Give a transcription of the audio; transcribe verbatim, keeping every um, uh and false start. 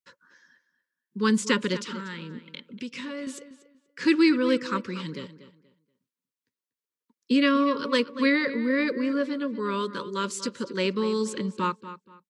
one step at a time, because could we really comprehend it? You know, like we're we're we live in a world that loves to put labels and box